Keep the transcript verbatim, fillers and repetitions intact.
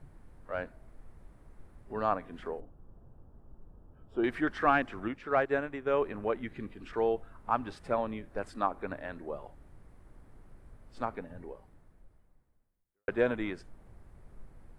right? We're not in control. So if you're trying to root your identity, though, in what you can control, I'm just telling you that's not going to end well. It's not going to end well. Identity is